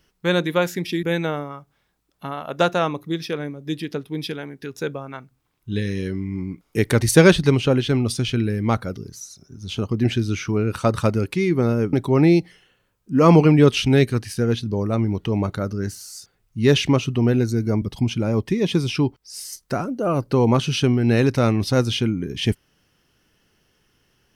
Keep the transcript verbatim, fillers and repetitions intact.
בין הדיווייסים שבין הדאטה המקביל שלהם, הדיג'יטל טווין שלהם, אם תרצה בענן. לכרטיסי רשת למשל יש להם נושא של מאק אדרס, זה שאנחנו יודעים שזה איזשהו ערך חד חד ערכי, ועקרוני לא אמורים להיות שני כרטיסי רשת בעולם עם אותו מאק אדרס. יש משהו דומה לזה גם בתחום של ה-איי או טי, יש איזשהו סטנדרט או משהו שמנהל את הנושא הזה של